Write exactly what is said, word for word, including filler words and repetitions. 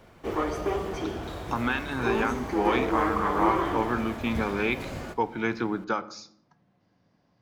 A man and a young boy are on a rock overlooking a lake populated with ducks.